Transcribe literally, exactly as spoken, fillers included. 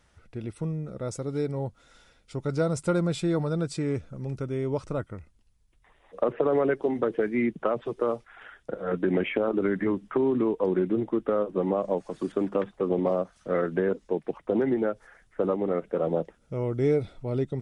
ټلیفون را سره دی. نو شوکت جان ستړي مشي او مدنه چې مونږ ته د وخت راکړ. السلام علیکم بچاجي، تاسو ته د مشال ریډیو ټول اوریدونکو ته زما او خصوصا تاسو ته زما ډېر په پښتنه مینا سلامونه او احترامات. او ډېر وعلیکم